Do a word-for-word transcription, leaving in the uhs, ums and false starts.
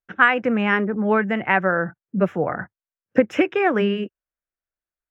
high demand more than ever before, particularly